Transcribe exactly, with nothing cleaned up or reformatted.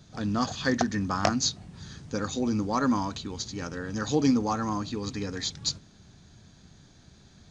enough hydrogen bonds that are holding the water molecules together, and they're holding the water molecules together